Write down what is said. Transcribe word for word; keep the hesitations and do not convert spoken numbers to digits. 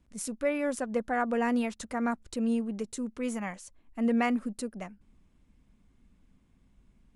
the superiors of the Parabolaniers to come up to me with the two prisoners and the men who took them.